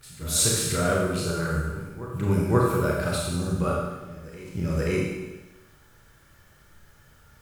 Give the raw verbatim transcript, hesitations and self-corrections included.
six drivers that are doing work for that customer, but, you know, the eight